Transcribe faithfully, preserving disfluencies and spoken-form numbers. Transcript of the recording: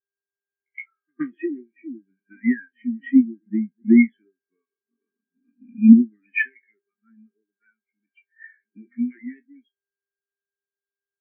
She, she was, uh, yeah, she, she was the lead of uh, mover and shaker behind all the bands from which, from what year it is?